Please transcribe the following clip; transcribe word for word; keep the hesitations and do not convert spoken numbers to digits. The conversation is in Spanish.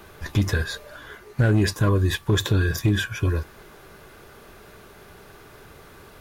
mezquitas, nadie estaba dispuesto a decir sus oraciones.